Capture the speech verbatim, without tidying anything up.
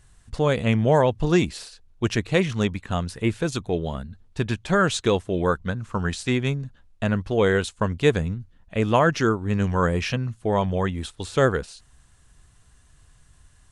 Employ a moral police, which occasionally becomes a physical one, to deter skillful workmen from receiving and employers from giving a larger remuneration for a more useful service.